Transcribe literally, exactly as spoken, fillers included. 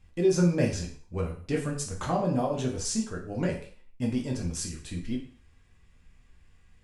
It is amazing what a difference the common knowledge of a secret will make in the intimacy of two people.